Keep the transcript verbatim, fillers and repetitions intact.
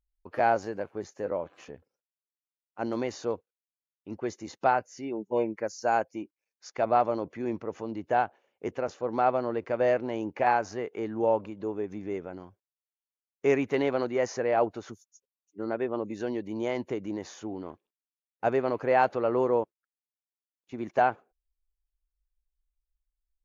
case da queste rocce. Hanno messo in questi spazi, un po' incassati, scavavano più in profondità e trasformavano le caverne in case e luoghi dove vivevano. E ritenevano di essere autosufficienti, non avevano bisogno di niente e di nessuno. Avevano creato la loro civiltà